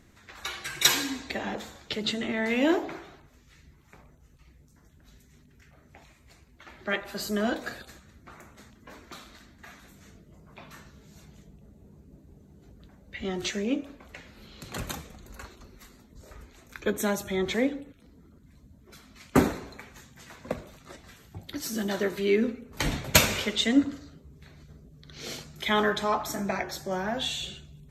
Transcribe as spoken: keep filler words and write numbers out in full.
Got kitchen area. Breakfast nook. Pantry. Good size pantry. This is another view of the kitchen. Countertops and backsplash.